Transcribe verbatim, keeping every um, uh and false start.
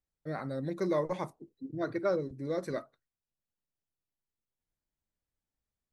يعني ممكن لو اروح افتكر كده دلوقتي لا.